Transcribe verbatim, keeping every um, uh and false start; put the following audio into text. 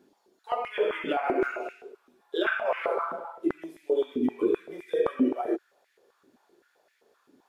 comme que bi la la ko église mo leen di dimbale église lay ñu bàyyi